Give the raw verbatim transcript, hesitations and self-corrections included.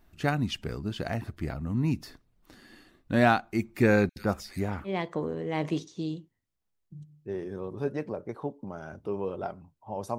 Luciani speelde zijn eigen piano niet. Nou ja, ik uh, dacht, ja. Là cậu là việc gì? Thì thứ nhất là cái khúc mà tôi vừa làm hồ sông